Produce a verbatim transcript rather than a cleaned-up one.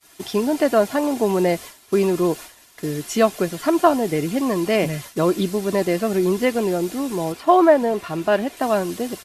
김근태 전 상임고문의 부인으로 그 지역구에서 삼선을 내리했는데 네. 이 부분에 대해서 그리고 인재근 의원도 뭐 처음에는 반발을 했다고 하는데